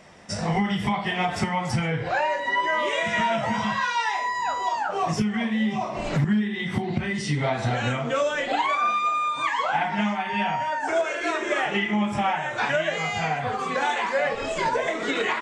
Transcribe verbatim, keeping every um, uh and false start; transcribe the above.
I'm already fucking up Toronto. It's a really, really cool place you guys have here. I have no idea. I have no idea. I have no idea. I need more time. I need more time. Thank you.